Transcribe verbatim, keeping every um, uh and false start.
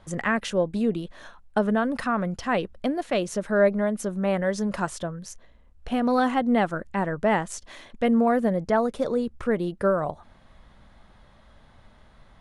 as an actual beauty of an uncommon type in the face of her ignorance of manners and customs. Pamela had never, at her best, been more than a delicately pretty girl.